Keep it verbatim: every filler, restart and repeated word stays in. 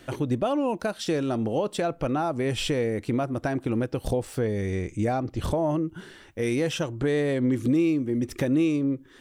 אנחנו דיברנו על כך שלמרות שעל פניו יש כמעט מאתיים קילומטר חוף ים תיכון, יש הרבה מבנים ומתקנים